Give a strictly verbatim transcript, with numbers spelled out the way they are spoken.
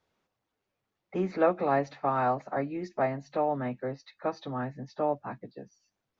These localized files are used by install makers to customize install packages.